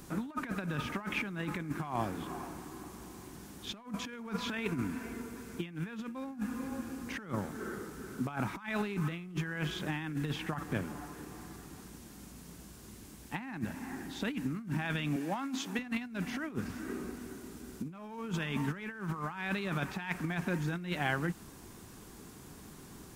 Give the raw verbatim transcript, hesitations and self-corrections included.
But look at the destruction they can cause. So too with Satan. Invisible, true, but highly dangerous and destructive. And Satan, having once been in the truth, knows a greater variety of attack methods than the average